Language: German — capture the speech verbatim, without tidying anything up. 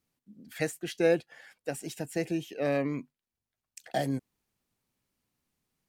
festgestellt, dass ich tatsächlich ähm, ein